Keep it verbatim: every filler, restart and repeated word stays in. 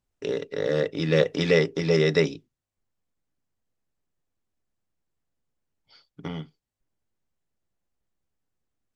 آه، آه، إلى إلى إلى يدي. مم.